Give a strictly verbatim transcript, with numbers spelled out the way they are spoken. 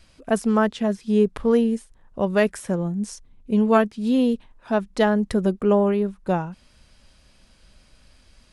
as much as ye please of excellence in what ye have done to the glory of God.